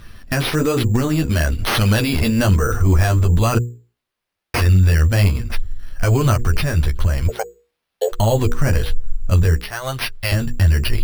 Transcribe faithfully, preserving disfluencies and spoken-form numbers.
As for those brilliant men, so many in number, who have the blood in their veins, I will not pretend to claim all the credit of their talents and energy.